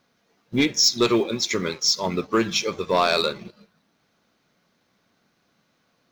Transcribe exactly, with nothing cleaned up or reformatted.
Mutes little instruments on the bridge of the violin.